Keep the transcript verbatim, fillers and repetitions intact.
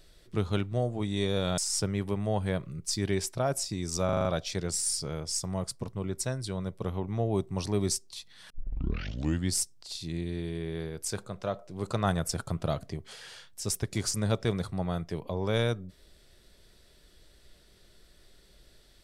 пригальмовує самі вимоги ці реєстрації зараз через саму експортну ліцензію, вони пригальмовують можливість можливість цих контрактів, виконання цих контрактів. Це з таких з негативних моментів, але